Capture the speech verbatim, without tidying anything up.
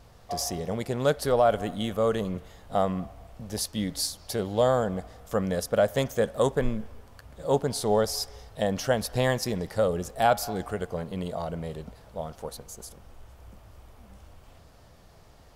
to see it. And we can look to a lot of the e-voting um, disputes to learn from this, but I think that open, open source and transparency in the code is absolutely critical in any automated law enforcement system.